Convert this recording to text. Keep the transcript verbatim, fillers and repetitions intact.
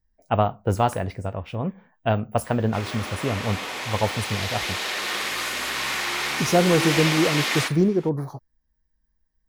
Aber das war es ehrlich gesagt auch schon. Ähm, was kann mir denn alles Schlimmes passieren und worauf müssen wir eigentlich achten? Ich sage mal so, wenn du eigentlich, desto weniger du